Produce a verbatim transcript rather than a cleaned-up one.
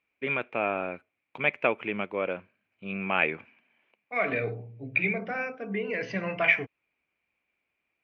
O clima tá como é que tá o clima agora em maio? Olha, o o clima tá tá bem, assim, não tá cho